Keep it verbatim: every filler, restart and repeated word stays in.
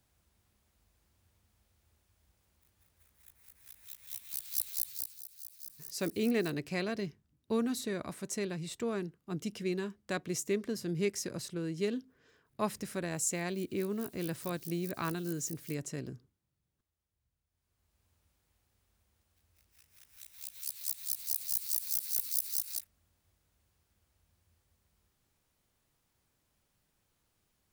Som englænderne kalder det, undersøger og fortæller historien om de kvinder, der blev stemplet som hekse og slået ihjel, ofte for deres særlige evner eller for at leve anderledes end flertallet.